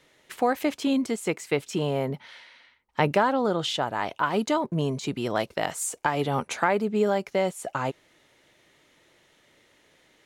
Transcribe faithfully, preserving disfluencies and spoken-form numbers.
four fifteen to six fifteen, I got a little shut-eye. I don't mean to be like this. I don't try to be like this. I